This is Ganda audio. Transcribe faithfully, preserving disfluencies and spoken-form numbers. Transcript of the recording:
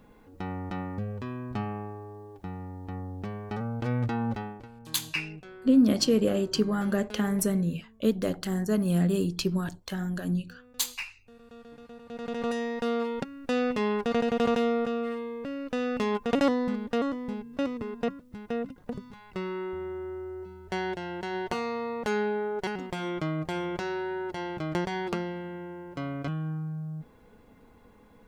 Linnya ki eryayitibwanga Tanzania? Edda Tanzania yali eyitibwa Tanganyika.